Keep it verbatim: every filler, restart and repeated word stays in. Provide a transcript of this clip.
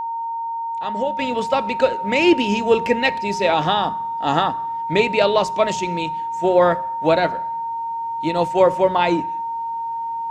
I'm hoping he will stop because maybe he will connect. You say, uh-huh, uh-huh. Maybe Allah's punishing me for whatever. You know, for, for my